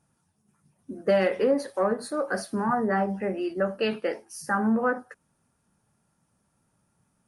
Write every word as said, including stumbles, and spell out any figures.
There is also a small library located somewhat